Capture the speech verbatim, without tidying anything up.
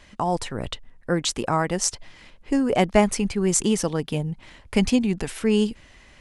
Alter it, urged the artist, who, advancing to his easel again, continued the free,